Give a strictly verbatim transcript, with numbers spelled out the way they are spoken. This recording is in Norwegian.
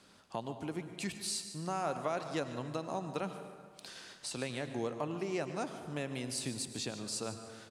Han opplever Guds nærvær gjennom den andre. Så lenge jeg går alene med min synsbekjennelse,